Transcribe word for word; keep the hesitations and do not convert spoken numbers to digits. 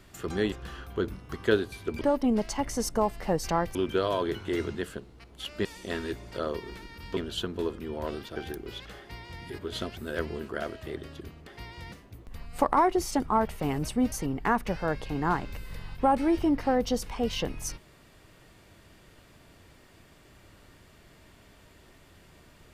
familiar, but because it's the building the Texas Gulf Coast Arts blue dog, it gave a different spin, and it uh, became a symbol of New Orleans because it was it was something that everyone gravitated to. For artists and art fans reaching after Hurricane Ike, Rodrigue encourages patience.